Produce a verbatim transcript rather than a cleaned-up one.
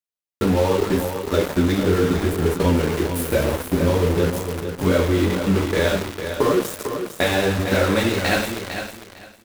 More is like the leader, the business owner itself, you know, that's where we look at first, and there are many aspects